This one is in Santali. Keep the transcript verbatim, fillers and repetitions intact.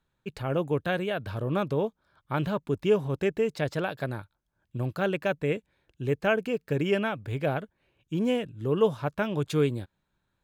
ᱴᱷᱟᱲᱚ ᱜᱚᱴᱟ ᱨᱮᱭᱟᱜ ᱫᱷᱟᱨᱚᱱᱟ ᱫᱚ ᱟᱸᱫᱷᱟ ᱯᱟᱹᱛᱭᱟᱹᱣ ᱦᱚᱛᱮᱛᱮ ᱪᱟᱪᱟᱞᱟᱜ ᱠᱟᱱᱟ, ᱱᱚᱝᱠᱟ ᱞᱮᱠᱟᱛᱮ ᱞᱮᱛᱟᱲᱜᱮ ᱠᱟᱹᱨᱤᱭᱟᱱᱟᱜ ᱵᱷᱮᱜᱟᱨ ᱤᱧᱮ ᱞᱚᱞᱚ ᱦᱟᱛᱟᱝ ᱚᱪᱚᱭᱤᱧᱟ ᱾